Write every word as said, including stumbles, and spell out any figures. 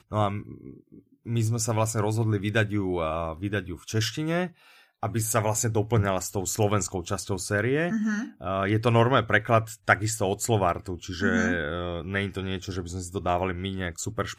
No a my sme sa vlastne rozhodli vydať ju, a vydať ju v češtine, aby sa vlastne doplňala s tou slovenskou časťou série. Uh-huh. Je to normálny preklad takisto od Slovartu, čiže uh-huh. nie je to niečo, že by sme si to dávali my nejak super